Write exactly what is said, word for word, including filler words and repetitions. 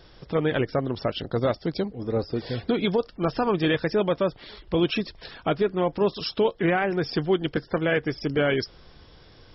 страны Александром Савченко. Здравствуйте. Здравствуйте. Ну и вот на самом деле я хотел бы от вас получить ответ на вопрос, что реально сегодня представляет из себя